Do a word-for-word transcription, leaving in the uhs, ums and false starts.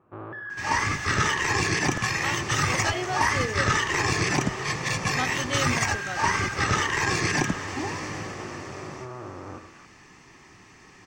かります。マップネームとか出てくる。